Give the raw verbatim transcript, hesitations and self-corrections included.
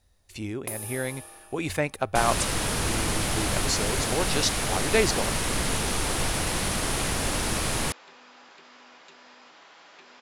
you and hearing what you think about the episodes or just how your day's going.